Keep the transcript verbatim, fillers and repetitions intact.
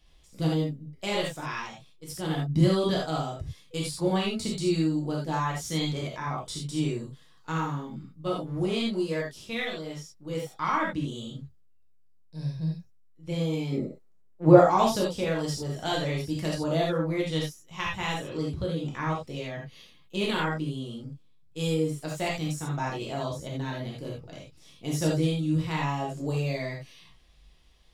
It's going to edify. It's going to build up. It's going to do what God sent it out to do. Um, but when we are careless with our being, mm-hmm. then we're also careless with others, because whatever we're just haphazardly putting out there in our being is affecting somebody else, and not in a good way. And so then you have where